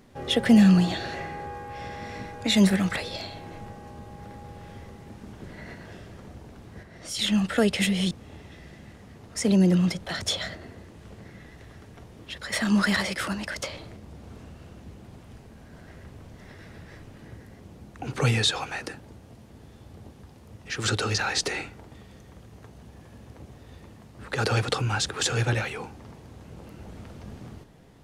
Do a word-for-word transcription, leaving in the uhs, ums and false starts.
Je connais un moyen, mais je ne veux l'employer. Si je l'emploie et que je vis, vous allez me demander de partir. Je préfère mourir avec vous à mes côtés. Employez ce remède. Je vous autorise à rester. Vous garderez votre masque, vous serez Valerio.